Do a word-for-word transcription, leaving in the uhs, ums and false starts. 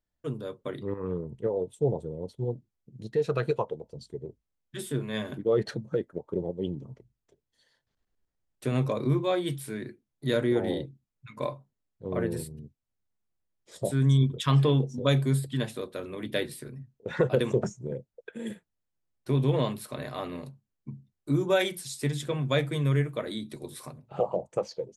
るんだ、やっぱり。うん。いや、そうなんですよね。私も自転車だけかと思ったんですけど、ですよね。意外とバイクも車もいいんだとじゃあなんか、ウーバーイーツやるよ思って。り、なんか、はい。あれです。うん。普通にちゃんとそバイク好きな人だったら乗りたいですよね。あ、う。でそうも、ですね。どう、どうなんですかね。あの、ウーバーイーツしてる時間もバイクに乗れるからいいってことですかね。あ確かに